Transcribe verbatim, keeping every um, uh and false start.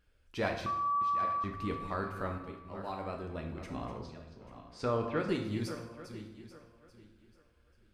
ChatGPT apart from a lot of other language models. So throughout the use